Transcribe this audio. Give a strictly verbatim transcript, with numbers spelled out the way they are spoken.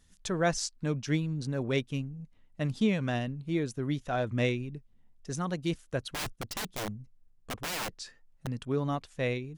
to rest, no dreams, no waking. And here, man, here's the wreath I have made. 'Tis not a gift that's worth the taking, but wear it, and it will not fade.